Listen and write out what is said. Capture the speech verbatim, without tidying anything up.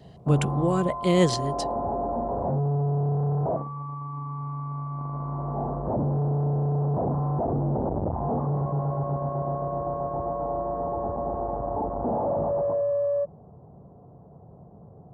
But what is it?